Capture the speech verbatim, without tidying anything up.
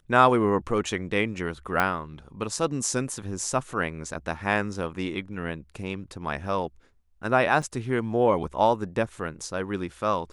Now we were approaching dangerous ground, but a sudden sense of his sufferings at the hands of the ignorant came to my help, and I asked to hear more with all the deference I really felt.